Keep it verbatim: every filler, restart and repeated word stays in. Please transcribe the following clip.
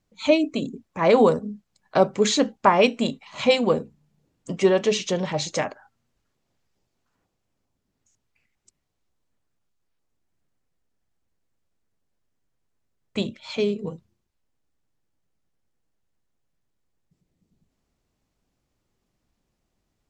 黑底白纹，而不是白底黑纹。你觉得这是真的还是假的？底黑纹。